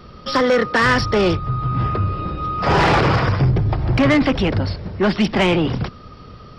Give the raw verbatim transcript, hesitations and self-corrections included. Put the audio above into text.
Alertaste. Quédense quietos. Los distraeré.